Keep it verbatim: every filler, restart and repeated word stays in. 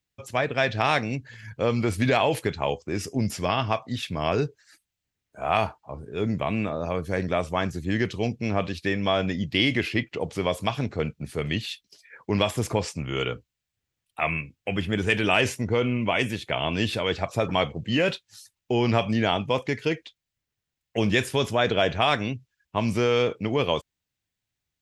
zwei, drei Tagen ähm, das wieder aufgetaucht ist. Und zwar habe ich mal, ja, irgendwann habe ich vielleicht ein Glas Wein zu viel getrunken, hatte ich denen mal eine Idee geschickt, ob sie was machen könnten für mich und was das kosten würde. Ähm, ob ich mir das hätte leisten können, weiß ich gar nicht, aber ich habe es halt mal probiert und habe nie eine Antwort gekriegt. Und jetzt vor zwei, drei Tagen haben sie eine Uhr raus.